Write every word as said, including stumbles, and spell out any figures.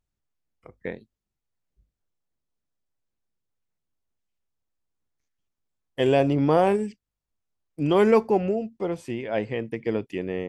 Ok. El animal no es lo común, pero sí hay gente que lo tiene